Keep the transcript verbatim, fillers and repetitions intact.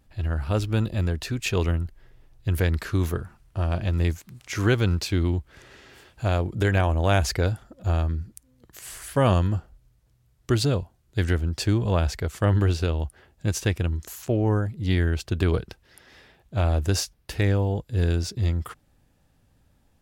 and her husband and their two children in Vancouver. Uh, and they've driven to, uh, they're now in Alaska, um, from Brazil. They've driven to Alaska from Brazil, and it's taken them four years to do it. Uh, this tale is incredible.